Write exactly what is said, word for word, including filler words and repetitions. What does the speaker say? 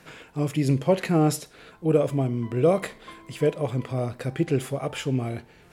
auf diesem Podcast oder auf meinem Blog. Ich werde auch ein paar Kapitel vorab schon mal